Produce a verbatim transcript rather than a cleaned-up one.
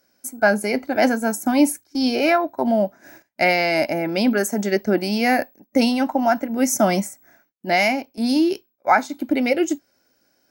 se baseia através das ações que eu, como é, é, membro dessa diretoria, tenho como atribuições, né? E eu acho que, primeiro de